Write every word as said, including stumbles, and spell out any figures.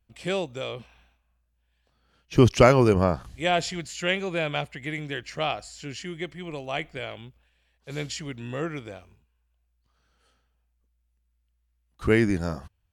killed, though. She would strangle them, huh? Yeah, she would strangle them after getting their trust. So she would get people to like them, and then she would murder them. Crazy, huh?